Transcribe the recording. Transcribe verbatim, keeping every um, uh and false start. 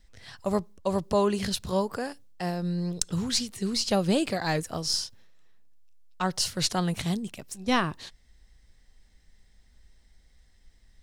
Over, over poli gesproken. Um, hoe, ziet, hoe ziet jouw week eruit als arts verstandelijk gehandicapt? Ja,